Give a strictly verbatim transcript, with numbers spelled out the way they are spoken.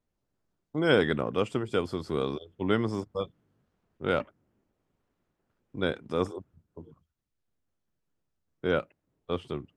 Nee, genau, da stimme ich dir absolut zu. Also, das Problem ist es halt, ja, nee, das ist, ja, das stimmt.